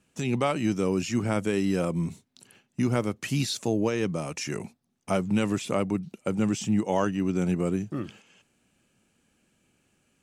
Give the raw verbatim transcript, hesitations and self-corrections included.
The thing about you, though, is you have a um, you have a peaceful way about you. I've never I would I've never seen you argue with anybody. Hmm.